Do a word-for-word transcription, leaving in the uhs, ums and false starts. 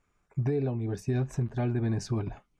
de la Universidad Central de Venezuela.